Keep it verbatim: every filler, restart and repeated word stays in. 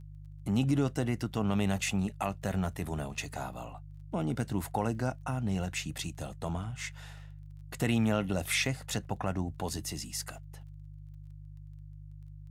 Nikdo tedy tuto nominační alternativu neočekával. Ani Petrův kolega a nejlepší přítel Tomáš, který měl dle všech předpokladů pozici získat.